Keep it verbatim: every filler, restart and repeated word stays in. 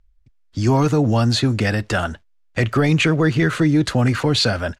You're the ones who get it done. At Grainger, we're here for you twenty-four seven,